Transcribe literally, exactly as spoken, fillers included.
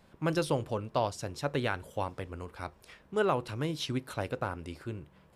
มันจะส่งผลต่อสัญชาตญาณความเป็นมนุษย์ครับเมื่อเราทำให้ชีวิตใครก็ตามดีขึ้น